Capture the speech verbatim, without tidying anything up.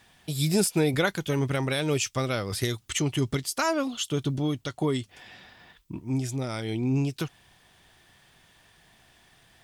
единственная игра, которая мне прям реально очень понравилась. Я почему-то ее представил, что это будет такой, не знаю, не то...